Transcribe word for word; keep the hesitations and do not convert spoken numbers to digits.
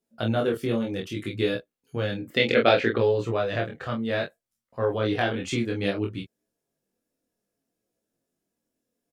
another feeling that you could get when thinking about your goals or why they haven't come yet or why you haven't achieved them yet would be